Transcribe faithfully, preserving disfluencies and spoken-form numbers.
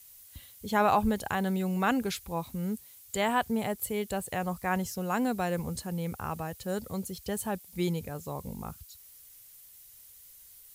Ich habe auch mit einem jungen Mann gesprochen, der hat mir erzählt, dass er noch gar nicht so lange bei dem Unternehmen arbeitet und sich deshalb weniger Sorgen macht.